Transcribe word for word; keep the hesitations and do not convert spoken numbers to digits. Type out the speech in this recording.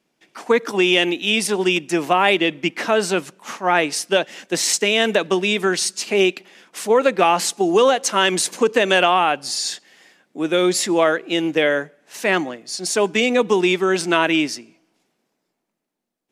quickly and easily divided because of Christ. The, the stand that believers take for the gospel will at times put them at odds with those who are in their families. And so being a believer is not easy.